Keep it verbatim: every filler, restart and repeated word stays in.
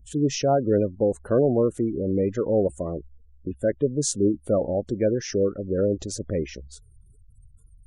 To the chagrin of both Colonel Murphy and Major Oliphant, the effect of the salute fell altogether short of their anticipations.